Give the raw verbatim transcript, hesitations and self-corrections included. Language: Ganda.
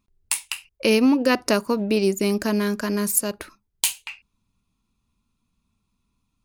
emu gattako bbiri zenkanankana ssatu.